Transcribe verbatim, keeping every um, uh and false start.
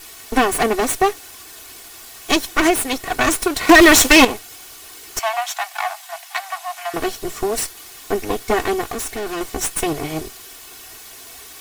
Was, eine Wespe? Ich weiß nicht, aber es tut höllisch weh. Taylor stand auf mit angehobenem rechten Fuß und legte eine oscarreife Szene hin.